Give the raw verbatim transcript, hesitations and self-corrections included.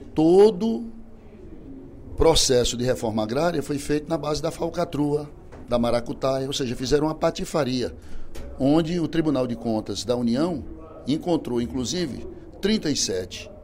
Todo processo de reforma agrária foi feito na base da falcatrua, da maracutaia, ou seja, fizeram uma patifaria, onde o Tribunal de Contas da União encontrou, inclusive, trinta e sete